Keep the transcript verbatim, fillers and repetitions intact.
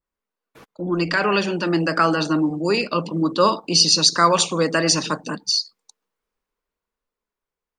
Comunicar-ho a l'Ajuntament de Caldes de Montbui, al promotor i, si s'escau, als propietaris afectats.